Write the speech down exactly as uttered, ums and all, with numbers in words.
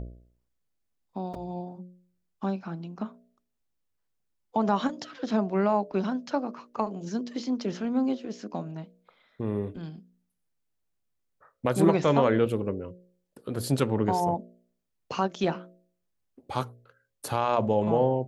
어, 아이가 아닌가? 어, 나 한자를 잘 몰라갖고 이 한자가 각각 무슨 뜻인지를 설명해 줄 수가 없네. 음, 응, 마지막 단어 모르겠어? 알려줘, 그러면. 나 진짜 모르겠어. 어, 박이야. 박, 자, 뭐, 어, 뭐,